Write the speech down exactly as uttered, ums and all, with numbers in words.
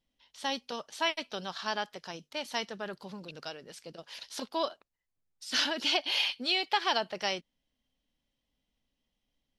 サイト、サイトの原って書いて、サイトバル古墳群とかあるんですけど、そこ、それで、ニュータハラって書いて、